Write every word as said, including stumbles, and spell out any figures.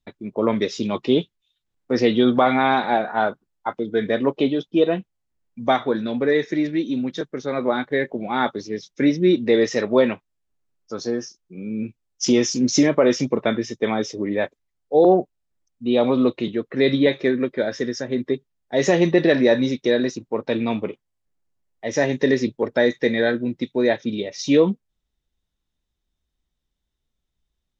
aquí en Colombia, sino que pues ellos van a, a, a, a, pues, vender lo que ellos quieran bajo el nombre de Frisbee y muchas personas van a creer como, ah, pues si es Frisbee, debe ser bueno. Entonces, mm, sí, es, sí me parece importante ese tema de seguridad. O, digamos, lo que yo creería que es lo que va a hacer esa gente, a esa gente en realidad ni siquiera les importa el nombre. A esa gente les importa es tener algún tipo de afiliación